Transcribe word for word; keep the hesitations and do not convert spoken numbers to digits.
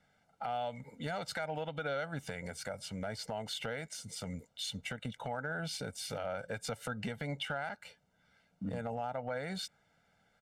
Um, you know, it's got a little bit of everything. It's got some nice long straights and some some tricky corners. It's uh, it's a forgiving track mm. in a lot of ways.